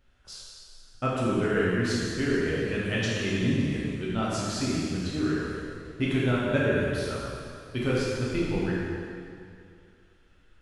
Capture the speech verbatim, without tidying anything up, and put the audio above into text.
Up to a very recent period, an educated Indian could not succeed materially. He could not better himself, because the people re